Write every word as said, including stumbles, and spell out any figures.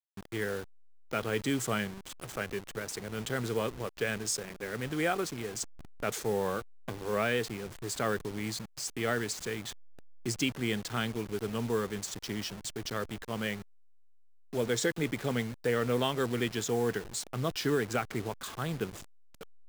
here that I do find find interesting. And in terms of what, what Jen is saying there, I mean, the reality is that for a variety of historical reasons, the Irish state is deeply entangled with a number of institutions which are becoming, well, they're certainly becoming, they are no longer religious orders. I'm not sure exactly what kind of